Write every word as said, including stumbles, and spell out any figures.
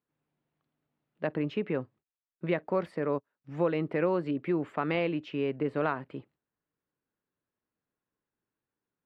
Da principio vi accorsero volenterosi i più famelici e desolati.